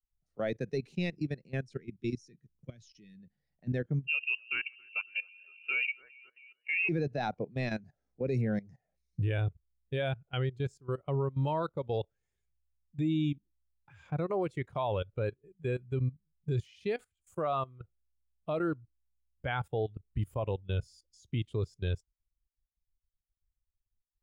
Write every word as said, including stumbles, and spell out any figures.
right? That they can't even answer a basic question, and they're com- leave it at that. But man, what a hearing! Yeah, yeah. I mean, just re- a remarkable. The I don't know what you call it, but the the the shift from utter baffled befuddledness, speechlessness,